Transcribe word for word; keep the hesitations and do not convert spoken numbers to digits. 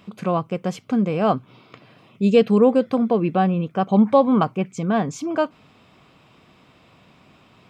들어왔겠다 싶은데요. 이게 도로교통법 위반이니까 범법은 맞겠지만 심각